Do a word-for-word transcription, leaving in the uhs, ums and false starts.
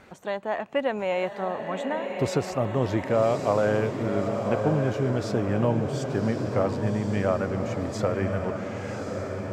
Na straně té epidemie je to možné? To se snadno říká, ale nepoměřujeme se jenom s těmi ukázněnými, já nevím, Švýcary nebo